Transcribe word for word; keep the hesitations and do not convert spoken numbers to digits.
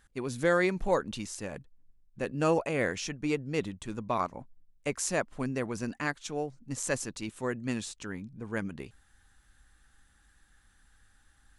It was very important, he said, that no air should be admitted to the bottle, except when there was an actual necessity for administering the remedy.